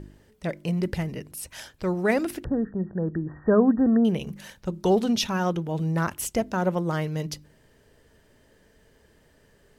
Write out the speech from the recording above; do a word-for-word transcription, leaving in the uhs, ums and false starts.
their independence. The ramifications may be so demeaning, the golden child will not step out of alignment